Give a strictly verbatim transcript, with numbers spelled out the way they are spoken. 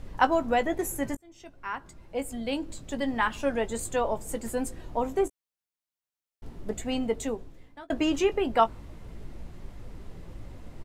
about whether the Citizenship Act is linked to the National Register of Citizens or if there's between the two. Now, the B J P government